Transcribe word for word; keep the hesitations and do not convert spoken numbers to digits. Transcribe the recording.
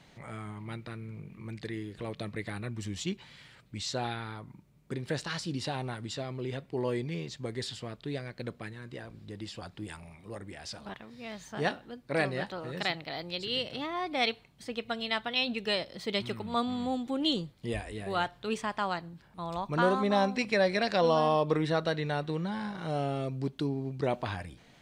uh, mantan Menteri Kelautan Perikanan Bu Susi bisa berinvestasi di sana, bisa melihat pulau ini sebagai sesuatu yang kedepannya nanti jadi sesuatu yang luar biasa. Luar biasa, ya? Betul, keren ya, betul, ya? keren keren. Jadi segitu. Ya dari segi penginapannya juga sudah cukup hmm. mumpuni ya, ya, buat ya. wisatawan mau lokal. Menurut Minanti kira-kira kalau mau... berwisata di Natuna uh, butuh berapa hari?